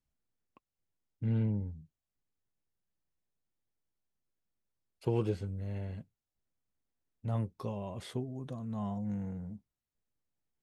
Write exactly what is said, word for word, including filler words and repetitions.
うん。そうですね。なんか、そうだな。うん。